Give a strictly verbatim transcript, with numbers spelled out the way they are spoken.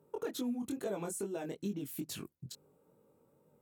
Lokacin hutun ƙaramar sallah na Eid al-Fitr